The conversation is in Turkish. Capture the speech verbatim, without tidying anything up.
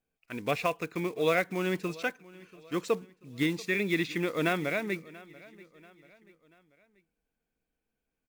hani baş alt takımı olarak mı oynamaya çalışacak? Yoksa gençlerin gelişimine önem veren ve